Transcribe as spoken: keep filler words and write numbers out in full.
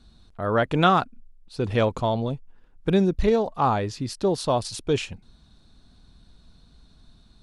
"I reckon not," said Hale calmly, but in the pale eyes he still saw suspicion.